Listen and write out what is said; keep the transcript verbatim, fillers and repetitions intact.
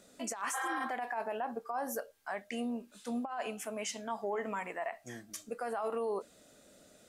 ಜಾಸ್ತಿ ಮಾತಾಡಕ್ಕಾಗಲ್ಲ because team ತುಂಬಾ information ನ ಹೋಲ್ಡ್ ಮಾಡಿದ್ದಾರೆ ಬಿಕಾಸ್ ಅವರು